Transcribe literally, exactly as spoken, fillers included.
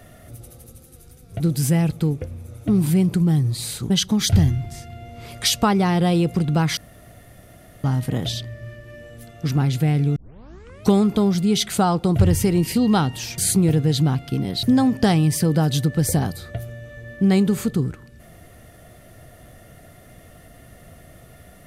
Do deserto, um vento manso, mas constante, que espalha a areia por debaixo das palavras. Os mais velhos contam os dias que faltam para serem filmados. Senhora das Máquinas não têm saudades do passado, nem do futuro.